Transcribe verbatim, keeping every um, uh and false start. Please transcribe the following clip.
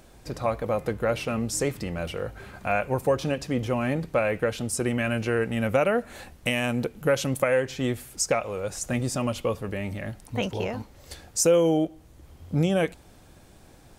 to talk about the Gresham safety measure. Uh, we're fortunate to be joined by Gresham City Manager Nina Vetter and Gresham Fire Chief Scott Lewis. Thank you so much both for being here. Thank you. So, Nina,